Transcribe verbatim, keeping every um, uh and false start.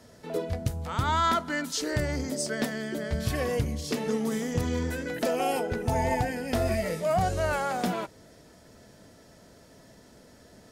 I've been chasing, chasing the wind, the wind.